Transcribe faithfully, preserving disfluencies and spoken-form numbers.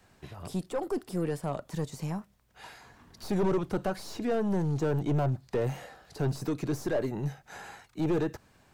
귀 쫑긋 기울여서 들어주세요. 지금으로부터 딱 십여 년 전 이맘때 전 씨도 귀도 쓰라린 이별의